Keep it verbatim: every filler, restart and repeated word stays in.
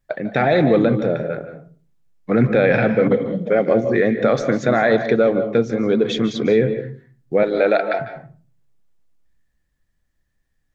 انت عاقل ولا انت ولا انت يا هبه؟ فاهم قصدي؟ يعني انت اصلا انسان عاقل كده ومتزن ويقدر يشيل مسؤوليه ولا لا؟